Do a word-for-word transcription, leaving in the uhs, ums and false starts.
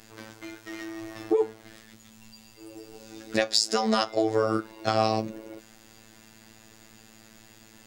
Woo. Yep, still not over. Um,